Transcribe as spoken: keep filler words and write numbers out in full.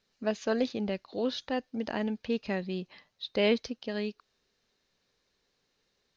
Was soll ich in der Großstadt mit einem Pkw? stellte Gregor